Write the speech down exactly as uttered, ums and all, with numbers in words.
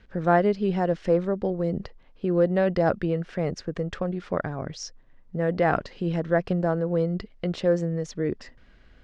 Provided he had a favorable wind, he would no doubt be in France within twenty-four hours. No doubt he had reckoned on the wind and chosen this route.